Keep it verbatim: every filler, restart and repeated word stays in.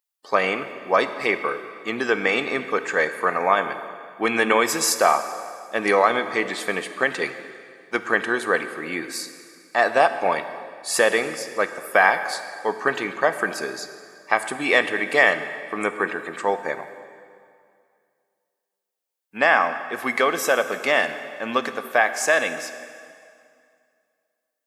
plain, white paper into the main input tray for an alignment. When the noises stop and the alignment page is finished printing, the printer is ready for use. At that point, settings like the fax or printing preferences have to be entered again from the printer control panel. Now, if we go to Setup again and look at the fax settings,